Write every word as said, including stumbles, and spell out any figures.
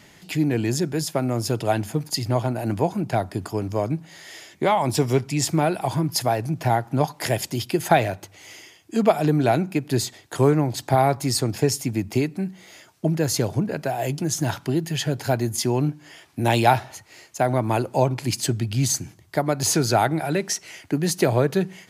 Queen Elizabeth war neunzehnhundertdreiundfünfzig noch an einem Wochentag gekrönt worden. Ja, und so wird diesmal auch am zweiten Tag noch kräftig gefeiert. Überall im Land gibt es Krönungspartys und Festivitäten, um das Jahrhundertereignis nach britischer Tradition, naja, sagen wir mal, ordentlich zu begießen. Kann man das so sagen, Alex? Du bist ja heute